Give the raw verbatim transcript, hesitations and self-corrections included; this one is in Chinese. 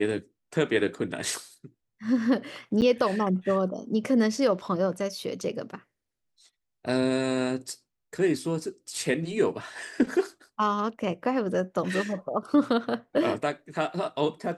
觉得特别的困难。你也懂蛮多的，你可能是有朋友在学这个吧？呃，可以说是前女友吧。哦，OK，怪不得懂这么多。呃，他他他哦，他